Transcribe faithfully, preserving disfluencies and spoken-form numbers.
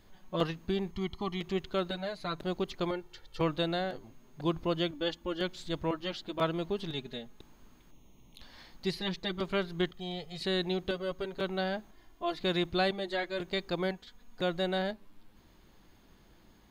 और pin tweet को retweet कर देना है, साथ में कुछ कमेंट छोड़ देना है, गुड प्रोजेक्ट, बेस्ट प्रोजेक्ट्स या प्रोजेक्ट्स के बारे में कुछ लिख दें। तीसरा स्टेप है फ्रेंड्स, बिट की इसे न्यू टैब में ओपन करना है और इसके रिप्लाई में जा कर के कमेंट कर देना है।